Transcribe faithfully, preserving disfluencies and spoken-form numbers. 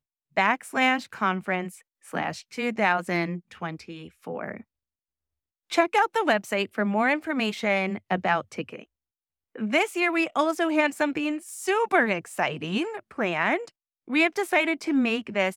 backslash conference slash two thousand twenty-four. Check out the website for more information about ticketing. This year, we also have something super exciting planned. We have decided to make this